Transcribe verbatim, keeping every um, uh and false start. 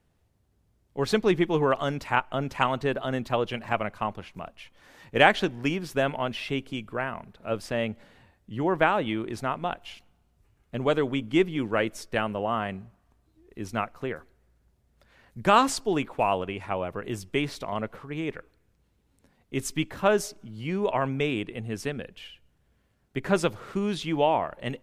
or simply people who are unta- untalented, unintelligent, haven't accomplished much. It actually leaves them on shaky ground of saying, your value is not much, and whether we give you rights down the line is not clear. Gospel equality, however, is based on a creator. It's because you are made in his image, because of whose you are, and